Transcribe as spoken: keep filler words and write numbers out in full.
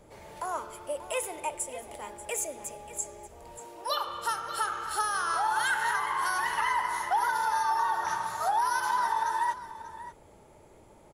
Ah, it is an excellent plan, isn't it? Ha ha ha ha!